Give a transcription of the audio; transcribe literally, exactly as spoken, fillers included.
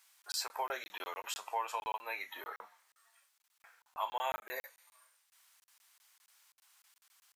spora gidiyorum, spor salonuna gidiyorum. Ama abi